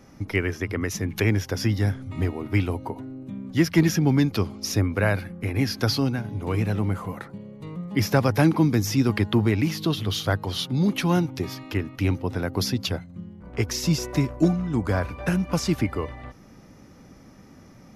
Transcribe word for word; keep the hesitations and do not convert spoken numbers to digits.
que desde que me senté en esta silla me volví loco. Y es que en ese momento, sembrar en esta zona no era lo mejor. Estaba tan convencido que tuve listos los sacos mucho antes que el tiempo de la cosecha. Existe un lugar tan pacífico